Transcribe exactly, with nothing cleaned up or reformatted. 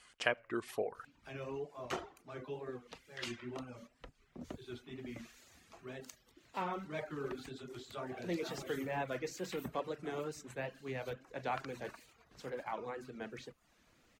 Chapter four. I know, uh, Michael or Mary, do you want to, does this need to be read? Um, record, or is it, this is already been I think it's just pretty bad. I guess just so the public knows is that we have a, a document that sort of outlines the membership